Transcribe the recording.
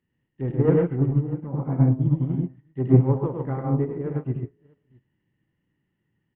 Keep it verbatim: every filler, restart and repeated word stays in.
Der Lehrstuhl ist auch ein Hiwi, der die Hausaufgaben der Erstgäste